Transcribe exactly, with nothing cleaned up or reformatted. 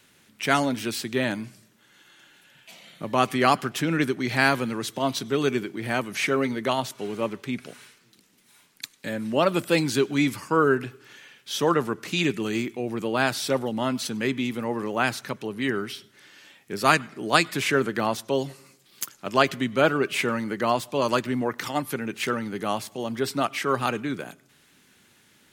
challenged us again about the opportunity that we have and the responsibility that we have of sharing the gospel with other people. And one of the things that we've heard sort of repeatedly over the last several months and maybe even over the last couple of years is I'd like to share the gospel. I'd like to be better at sharing the gospel. I'd like to be more confident at sharing the gospel. I'm just not sure how to do that.